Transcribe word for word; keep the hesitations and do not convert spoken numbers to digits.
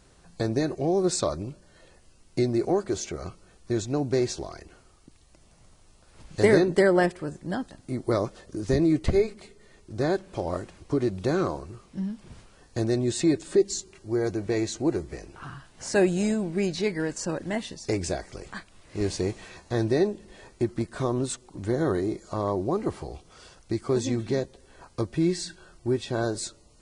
And then all of a sudden, in the orchestra, there's no bass line. And they're, then, they're left with nothing. You, well, then you take that part, put it down, mm-hmm. and then you see it fits where the bass would have been. Ah. So you rejigger it so it meshes. Exactly. Ah. You see? And then it becomes very uh, wonderful, because mm-hmm. you get a piece which has